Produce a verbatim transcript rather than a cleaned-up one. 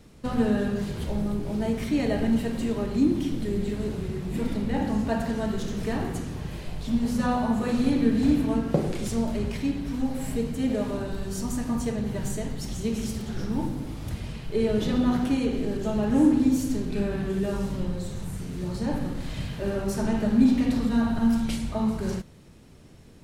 Dans le, on, on a écrit à la manufacture Link de, du, du Württemberg, donc pas très loin de Stuttgart, qui nous a envoyé le livre qu'ils ont écrit pour fêter leur cent cinquantième anniversaire, puisqu'ils existent toujours. Et euh, j'ai remarqué euh, dans la longue liste de leur, euh, leurs œuvres, euh, on s'arrête à mille quatre-vingt-un orgues.